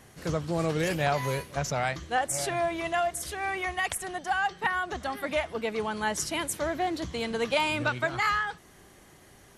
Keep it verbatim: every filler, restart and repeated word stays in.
because I'm going over there now, but that's all right. That's all right. True. You know it's true. You're next in the dog pound, but don't forget, we'll give you one last chance for revenge at the end of the game. There but for go. now...